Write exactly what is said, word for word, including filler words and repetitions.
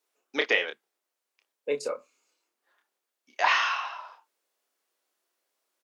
McDavid. Think so. Yeah.